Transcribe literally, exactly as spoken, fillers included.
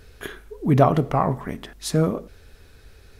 without a power grid. So